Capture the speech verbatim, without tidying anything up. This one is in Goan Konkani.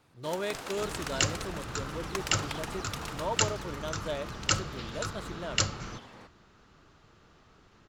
नवे कर सुदारणेचो मध्यमवर्गीय कुटुंबांचेर इतलो बरो परिणाम जायत अशें धल्लेंच नाशिल्लें हावें.